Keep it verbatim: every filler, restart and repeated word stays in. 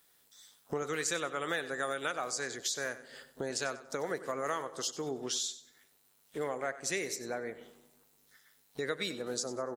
Mulle tuli selle peale meelde ka veel nädal sees üks see meil sealt hommikvalve raamatust lugu, kus Jumal rääkis eesli läbi. Ja ka Piilja me ei saanud aru,